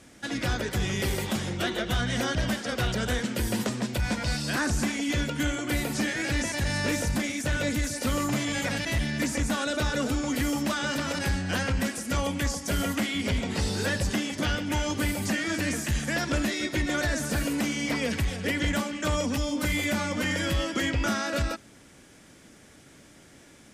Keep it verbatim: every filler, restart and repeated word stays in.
I see you grooving to this, this piece of history. This is all about who you are, and it's no mystery. Let's keep on moving to this and believe in your destiny. If you don't know who we are, we'll be mad.